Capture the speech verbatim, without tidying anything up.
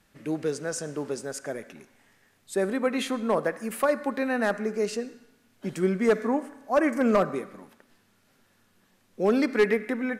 do business and do business correctly. So everybody should know that if I put in an application, it will be approved or it will not be approved. Only predictability